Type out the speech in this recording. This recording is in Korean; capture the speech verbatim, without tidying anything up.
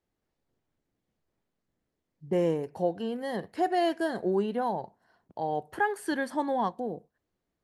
네. 거기는 퀘벡은 오히려 어 프랑스를 선호하고